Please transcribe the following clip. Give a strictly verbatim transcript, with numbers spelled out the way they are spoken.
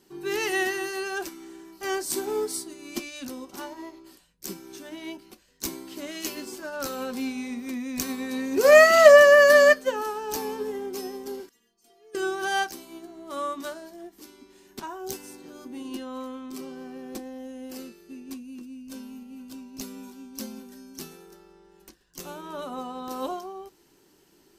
Bitter and so sweet, oh, I could drink a case of you. Yeah, darling, you left me on my feet, I would still be on my feet. Oh.